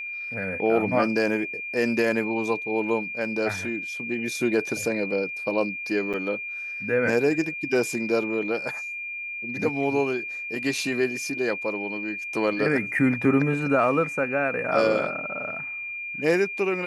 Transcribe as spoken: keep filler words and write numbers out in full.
Evet Oğlum ama endeğini, bir- endeğini bir uzat oğlum. Ender su, su bir, bir su getirsene be falan diye böyle. değil mi? Nereye gidip gidersin der böyle. Bir de Bir, Muğla'lı Ege şivelisiyle yaparım onu büyük ihtimalle. değil mi? Kültürümüzü de alırsak var ya Ee, Allah. ne edip duruyorsun